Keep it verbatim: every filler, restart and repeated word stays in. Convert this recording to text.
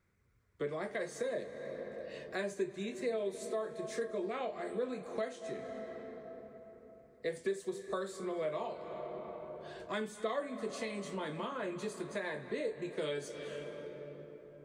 But like I said, as the details start to trickle out, I really question if this was personal at all. I'm starting to change my mind just a tad bit because